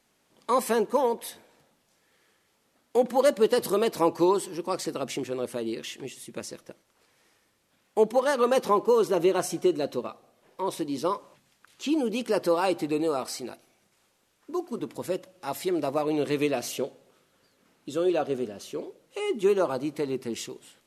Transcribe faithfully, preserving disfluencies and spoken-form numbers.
En fin de compte, on pourrait peut-être remettre en cause, je crois que c'est de Rab Shimshon Raphaël Hirsch, mais je ne suis pas certain, on pourrait remettre en cause la véracité de la Torah en se disant, qui nous dit que la Torah a été donnée au Har Sinaï? Beaucoup de prophètes affirment d'avoir une révélation. Ils ont eu la révélation et Dieu leur a dit telle et telle chose.